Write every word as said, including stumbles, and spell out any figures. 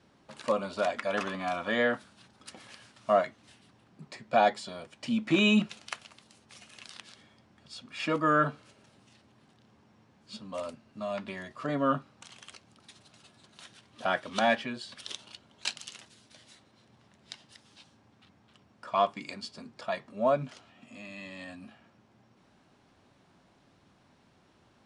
fun is that? Got everything out of there. Alright, two packs of T P, some sugar, some uh, non-dairy creamer, pack of matches, coffee instant type one, and